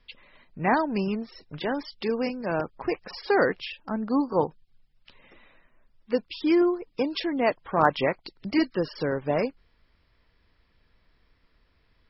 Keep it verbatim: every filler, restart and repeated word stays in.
now means just doing a quick search on Google. The Pew Internet Project did the survey.